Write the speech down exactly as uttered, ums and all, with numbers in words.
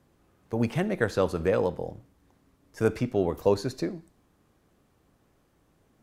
But we can make ourselves available to the people we're closest to,